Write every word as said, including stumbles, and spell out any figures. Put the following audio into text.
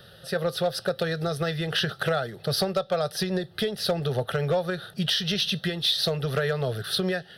Administracja wrocławska to jedna z największych kraju. To sąd apelacyjny, pięć sądów okręgowych i trzydzieści pięć sądów rejonowych. W sumie